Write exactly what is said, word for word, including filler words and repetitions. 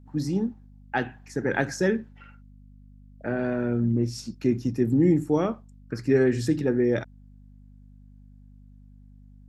cousine qui s'appelle Axel, euh, mais qui, qui était venu une fois, parce que je sais qu'il avait